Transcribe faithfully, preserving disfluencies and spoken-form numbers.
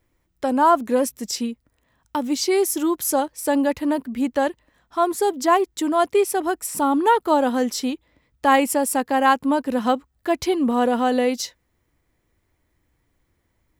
तनावग्रस्त छी आ विशेष रूपसँ सङ्गठनक भीतर हमसभ जाहि चुनौतीसभक सामना कऽ रहल छी ताहिसँ सकारात्मक रहब कठिन भऽ रहल अछि।